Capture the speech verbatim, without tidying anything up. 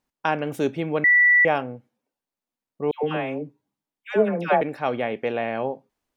อ่านหนังสือพิมพ์วัน ยัง รู้ ไหม เรื่องนั้นกลายเป็นข่าวใหญ่ไปแล้ว